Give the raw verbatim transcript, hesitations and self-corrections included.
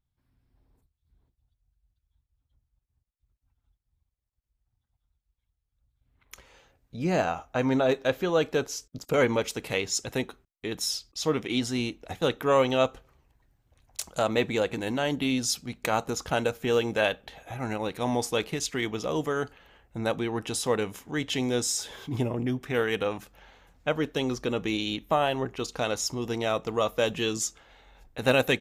Yeah, I mean, I, I feel like that's, that's very much the case. I think it's sort of easy. I feel like growing up, uh, maybe like in the nineties, we got this kind of feeling that, I don't know, like almost like history was over and that we were just sort of reaching this, you know, new period of everything's going to be fine. We're just kind of smoothing out the rough edges. And then I think